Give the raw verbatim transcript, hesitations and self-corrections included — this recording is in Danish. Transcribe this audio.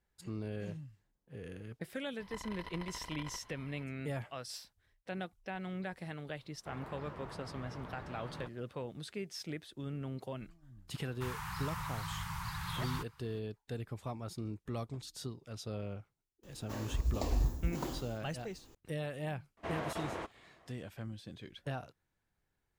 Sådan, øh, øh, jeg føler lidt, det er sådan lidt indie-sleaze-stemningen ja. også. Der er, nok, der er nogen, der kan have nogle rigtig stramme cowboybukser, som er sådan ret lavtallet på. Måske et slips uden nogen grund. De kalder det Blockhouse, fordi at, øh, da det kom frem, var sådan bloggens tid, altså, altså musikbloggen. Mm. Så, MySpace? Ja, ja, ja, ja, præcis. Det er fandme sindssygt. Ja.